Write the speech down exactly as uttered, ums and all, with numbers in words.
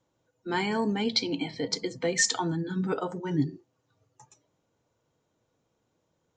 Male mating effort is based on the number of women.